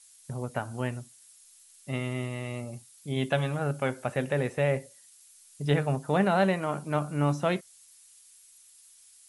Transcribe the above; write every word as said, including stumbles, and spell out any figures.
Qué juego tan bueno. Eh, y también me pa- pasé el D L C. Y yo dije como que, bueno, dale, no, no, no soy